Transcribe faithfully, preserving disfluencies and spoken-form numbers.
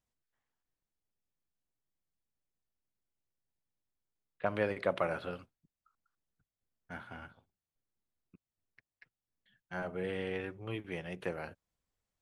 Cambia de caparazón. Ajá. A ver, muy bien, ahí te va.